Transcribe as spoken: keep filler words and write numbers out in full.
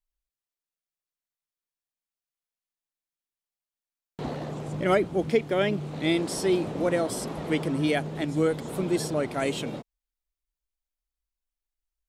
Anyway, we'll keep going and see what else we can hear and work from this location.